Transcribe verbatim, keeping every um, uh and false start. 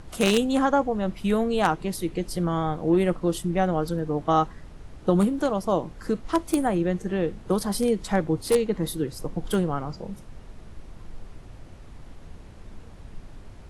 개인이 하다 보면 비용이 아낄 수 있겠지만 오히려 그걸 준비하는 와중에 너가 너무 힘들어서 그 파티나 이벤트를 너 자신이 잘 못 즐기게 될 수도 있어. 걱정이 많아서.